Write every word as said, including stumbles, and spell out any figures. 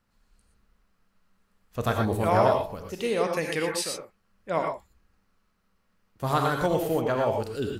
För att han kommer från ja, garaget. Det är det jag tänker också. Ja. För han, han kommer från garaget ut.